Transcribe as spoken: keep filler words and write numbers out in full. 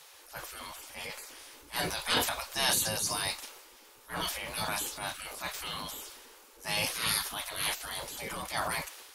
like from faith. And the benefit with this is like, I don't know if you noticed, but in ClickFunnels, they have like an iframe so you don't get ranked